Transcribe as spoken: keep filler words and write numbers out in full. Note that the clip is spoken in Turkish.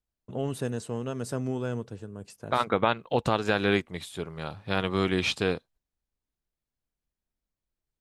on sene sonra mesela Muğla'ya mı taşınmak istersin? Kanka ben o tarz yerlere gitmek istiyorum ya. Yani böyle işte